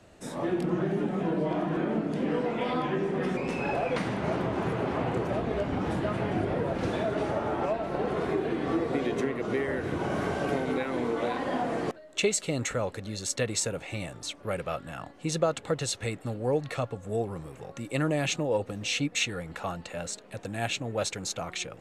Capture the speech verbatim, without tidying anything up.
Need to drink a beer, calm down a little bit. Chase Cantrell could use a steady set of hands right about now. He's about to participate in the World Cup of Wool Removal, the International Open Sheep Shearing Contest at the National Western Stock Show.